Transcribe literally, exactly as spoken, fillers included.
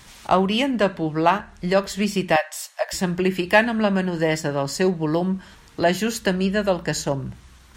Haurien de poblar llocs visitats, exemplificant amb la menudesa del seu volum la justa mida del que som.